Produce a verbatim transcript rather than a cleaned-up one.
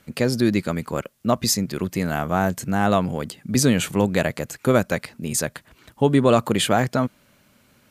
kezdődik, amikor napi szintű rutinná vált nálam, hogy bizonyos vloggereket követek, nézek. Hobbiból akkor is vágtam,